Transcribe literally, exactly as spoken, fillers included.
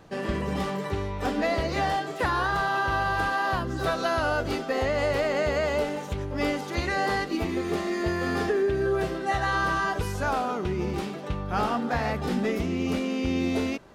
A million times I love you best, mistreated you, and then I'm sorry. Come back to me.